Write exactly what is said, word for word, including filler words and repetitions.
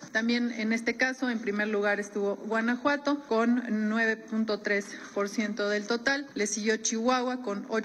También en este caso, en primer lugar estuvo Guanajuato con nueve punto tres por ciento del total, le siguió Chihuahua con ocho